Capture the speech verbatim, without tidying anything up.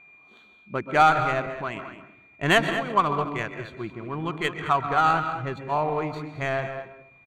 But God had a plan. And that's what we want to look at this weekend. We're going to look at how God has always had